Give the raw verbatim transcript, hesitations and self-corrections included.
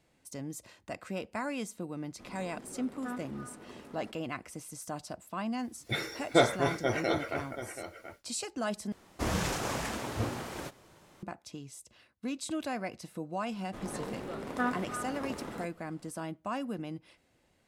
systems that create barriers for women to carry out simple things like gain access to startup finance, purchase land and open accounts. To shed light on Baptiste, Regional Director for Y Hair Pacific, an accelerator program designed by women